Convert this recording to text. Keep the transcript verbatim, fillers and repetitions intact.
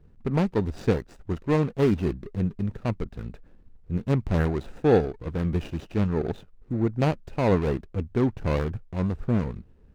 But Michael the Sixth was grown aged and incompetent, and the empire was full of ambitious generals who would not tolerate a dotard on the throne.